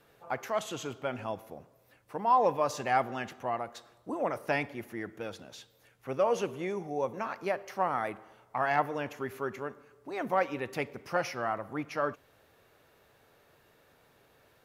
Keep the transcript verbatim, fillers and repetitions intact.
I trust this has been helpful. From all of us at Avalanche Products, we want to thank you for your business. For those of you who have not yet tried our Avalanche refrigerant, we invite you to take the pressure out of recharge.